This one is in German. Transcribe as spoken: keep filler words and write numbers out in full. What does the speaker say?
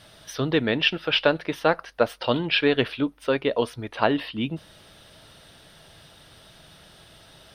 Gesunder Menschenverstand gesagt, dass tonnenschwere Flugzeuge aus Metall fliegen?